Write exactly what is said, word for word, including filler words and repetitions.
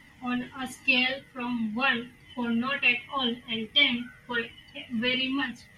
On a scale from one for not at all and ten for very much,